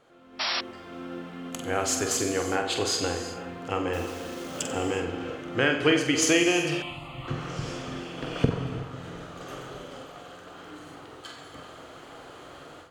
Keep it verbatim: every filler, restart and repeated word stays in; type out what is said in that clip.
We ask this in your matchless name. Amen. Amen. Man, please be seated.